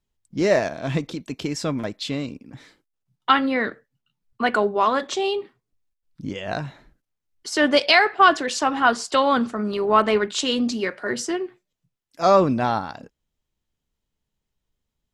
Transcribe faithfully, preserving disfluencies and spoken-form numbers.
Yeah, I keep the case on my chain. On your, like a wallet chain? Yeah. So the AirPods were somehow stolen from you while they were chained to your person? Oh, nah.